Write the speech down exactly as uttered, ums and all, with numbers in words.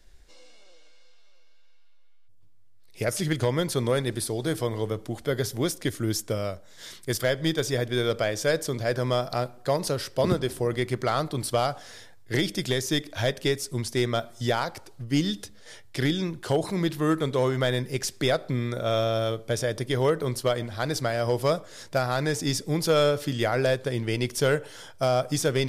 Herzlich willkommen zur neuen Episode von Robert Buchbergers Wurstgeflüster. Es freut mich, dass ihr heute wieder dabei seid und heute haben wir eine ganz spannende Folge geplant und zwar richtig lässig. Heute geht es ums Thema Jagd, Wild, Grillen, Kochen mit Wild und da habe ich meinen Experten äh, beiseite geholt und zwar in Hannes Meyerhofer. Der Hannes ist unser Filialleiter in Wenigzell, äh, ist ein